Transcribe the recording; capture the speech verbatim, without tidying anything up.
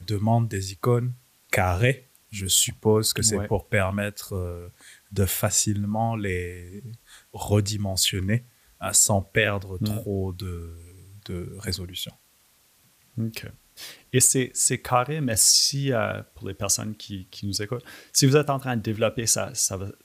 demande des icônes carrées. Je suppose que c'est ouais. pour permettre euh, de facilement les redimensionner euh, sans perdre mmh. trop de, de résolution. OK. Et c'est, c'est carré, mais si, euh, pour les personnes qui, qui nous écoutent, si vous êtes en train de développer, ça, ça, va,